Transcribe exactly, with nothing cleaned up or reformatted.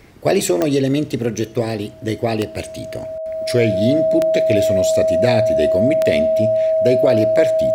Quali sono gli elementi progettuali dai quali è partito? Cioè gli input che le sono stati dati dai committenti dai quali è partito